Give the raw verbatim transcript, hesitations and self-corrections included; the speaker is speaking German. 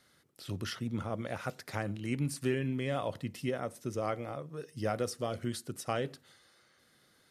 so beschrieben haben, er hat keinen Lebenswillen mehr. Auch die Tierärzte sagen, ja, das war höchste Zeit.